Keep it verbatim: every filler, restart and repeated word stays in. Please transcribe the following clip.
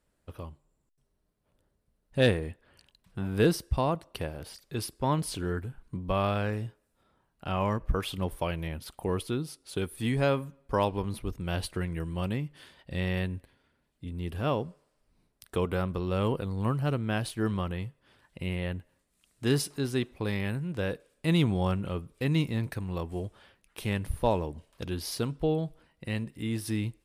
Hey, this podcast is sponsored by our personal finance courses. So if you have problems with mastering your money and you need help, go down below and learn how to master your money. And this is a plan that anyone of any income level can follow. It is simple and easy